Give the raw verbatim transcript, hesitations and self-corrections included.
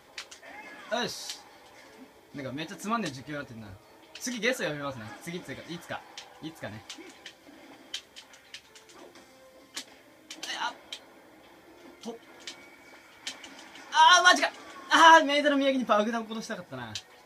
よし。なんかめっちゃつまんねえ実況になってんな。次ゲスト呼びますね。次っていうかいつかいつかね。えあほっあーマジか。あーメイドの宮城に爆弾を殺したかったな。